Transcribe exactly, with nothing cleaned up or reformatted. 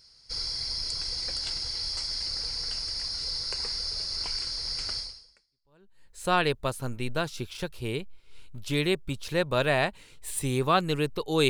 साढ़े पसंदीदा शिक्षक हे जेह्ड़े पिछले ब'रै सेवानिवृत्त होए।